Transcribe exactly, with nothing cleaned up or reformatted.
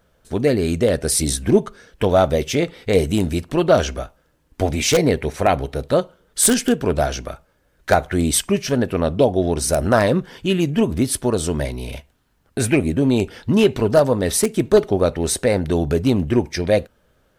Споделя идеята си с друг, това вече е един вид продажба. Повишението в работата също е продажба, както и изключването на договор за наем или друг вид споразумение. С други думи, ние продаваме всеки път, когато успеем да убедим друг човек